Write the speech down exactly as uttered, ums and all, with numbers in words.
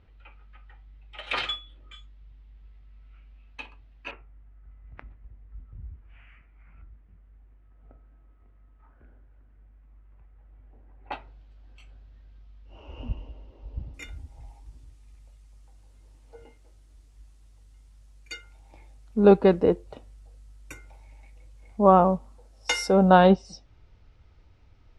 Look at it. Wow, so nice.